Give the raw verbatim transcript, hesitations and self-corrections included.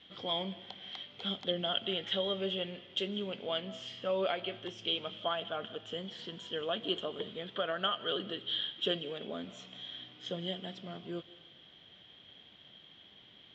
clone. They're not the Intellivision genuine ones, so I give this game a five out of a ten, since they're like the Intellivision games, but are not really the genuine ones. So yeah, that's my review.